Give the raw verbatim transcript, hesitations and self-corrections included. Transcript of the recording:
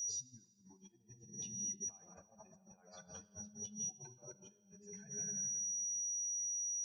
aussi au niveau génétique et par exemple des interactions génétiques auto-gènes discrètes.